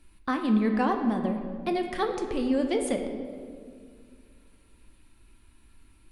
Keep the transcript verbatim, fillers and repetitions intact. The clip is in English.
I am your godmother, and have come to pay you a visit.